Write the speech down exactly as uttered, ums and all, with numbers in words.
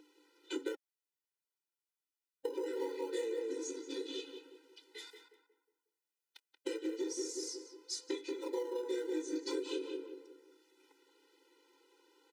Speaking of all their visitation,